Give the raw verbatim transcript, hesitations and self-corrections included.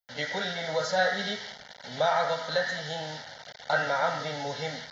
بكل الوسائل مع غفلتهم عن أمر مهم.